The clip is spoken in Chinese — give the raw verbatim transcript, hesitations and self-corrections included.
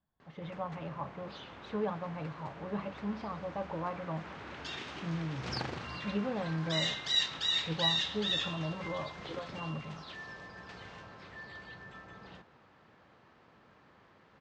学习状态也好，就是修养状态也好，我就还挺享受在国外这种嗯一个人的时光，日子可能没那么多娱乐项目这样。